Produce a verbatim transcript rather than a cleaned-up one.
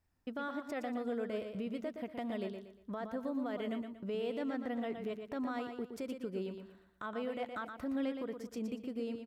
വിവാഹ ചടങ്ങുകളുടെ വിവിധ ഘട്ടങ്ങളിൽ വധുവും വരനും വേദമന്ത്രങ്ങൾ വ്യക്തമായി ഉച്ചരിക്കുകയും അവയുടെ അർത്ഥങ്ങളെക്കുറിച്ച് ചിന്തിക്കുകയും